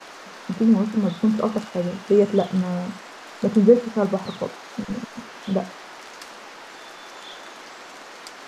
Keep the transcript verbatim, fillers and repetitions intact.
أكيد المواسم ما بتكونش ألطف حاجة ديّة لأ، ما ما تنزلش فيها البحر خالص، يعني لأ.